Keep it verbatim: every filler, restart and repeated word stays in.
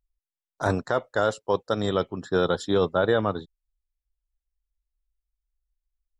En cap cas pot tenir la consideració d'àrea emergent.